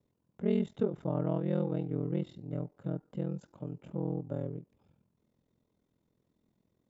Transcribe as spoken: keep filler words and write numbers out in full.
Please look for Loyal when you reach Narcotics Control Bureau.